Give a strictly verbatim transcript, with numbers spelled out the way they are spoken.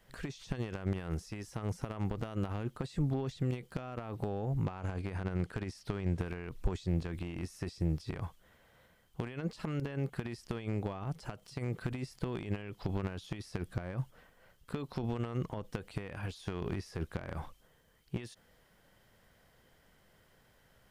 크리스천이라면 세상 사람보다 나을 것이 무엇입니까? 라고 말하게 하는 그리스도인들을 보신 적이 있으신지요? 우리는 참된 그리스도인과 자칭 그리스도인을 구분할 수 있을까요? 그 구분은 어떻게 할 수 있을까요? 예수